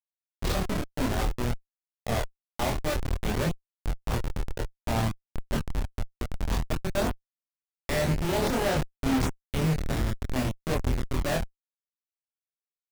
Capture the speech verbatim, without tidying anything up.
And we also have